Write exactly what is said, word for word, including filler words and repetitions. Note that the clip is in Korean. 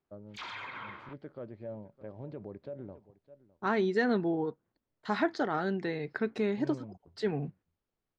나는 죽을 때까지 그냥 내가 혼자 머리 자르려고. 아, 이제는 뭐 다 할 줄 아는데 그렇게 해도 음, 상관없지 뭐.